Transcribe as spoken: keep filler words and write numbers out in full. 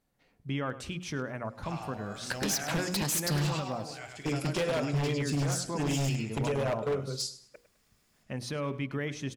be our teacher and our comforter. Oh, He's protesting. Every one of us. We forget our communities, we forget our purpose. And so be gracious